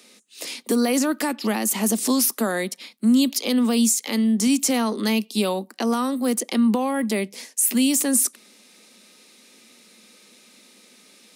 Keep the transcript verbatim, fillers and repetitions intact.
The laser-cut dress has a full skirt, nipped-in waist and detailed neck yoke, along with embroidered sleeves and skirts.